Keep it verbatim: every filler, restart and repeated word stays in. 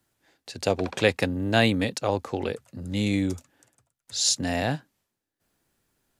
to double click and name it. I'll call it new snare.